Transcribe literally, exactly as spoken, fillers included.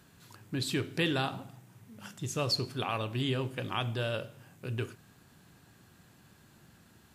مسيو بيلا اختصاصه في العربية وكان عدى الدكتور